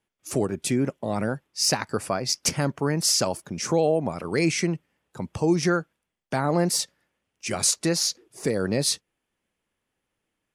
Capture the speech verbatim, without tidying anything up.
fortitude, honor, sacrifice, temperance, self-control, moderation, composure, balance, justice, fairness,